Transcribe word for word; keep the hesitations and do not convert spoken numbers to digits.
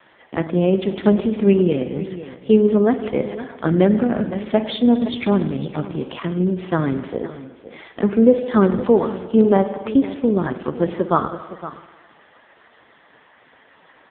At the age of twenty-three years, he was elected a member of the section of astronomy of the Academy of Sciences, and from this time forth he led the peaceful life of a savant.